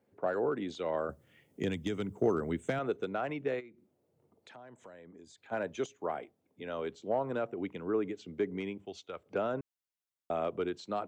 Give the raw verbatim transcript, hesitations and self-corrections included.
priorities are in a given quarter. And we found that the ninety-day time frame is kind of just right. You know, it's long enough that we can really get some big, meaningful stuff done, uh, but it's not